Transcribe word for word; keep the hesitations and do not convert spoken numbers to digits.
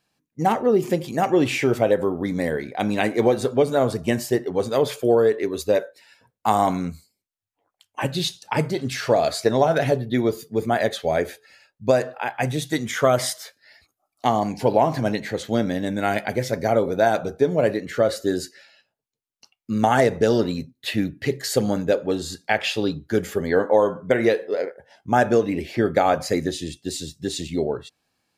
not really thinking, not really sure if I'd ever remarry. I mean, I, it, was, it wasn't that I was against it. It wasn't that I was for it. It was that um, I just, I didn't trust. And a lot of that had to do with, with my ex-wife, but I, I just didn't trust. Um, for a long time, I didn't trust women. And then I, I guess I got over that. But then what I didn't trust is my ability to pick someone that was actually good for me, or, or better yet, my ability to hear God say, this is, this is, this is yours.